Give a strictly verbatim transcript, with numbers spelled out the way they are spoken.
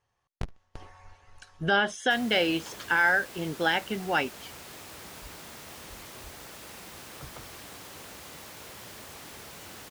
The Sundays are in black and white.